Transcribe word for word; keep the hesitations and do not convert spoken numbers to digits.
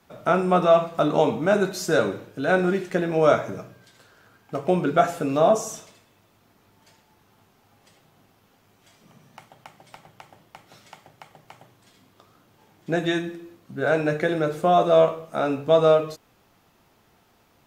أن مدر الأم ماذا تساوي؟ الآن نريد كلمة واحدة، نقوم بالبحث في النص. نجد بأن كلمة father and mother